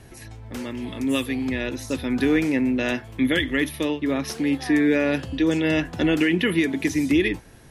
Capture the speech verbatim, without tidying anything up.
I'm, I'm, I'm loving uh, the stuff I'm doing, and uh, I'm very grateful you asked me to uh, do an, uh, another interview, because indeed it